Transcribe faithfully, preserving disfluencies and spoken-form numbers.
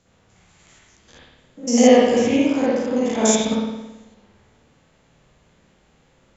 зебра фильм короткометражка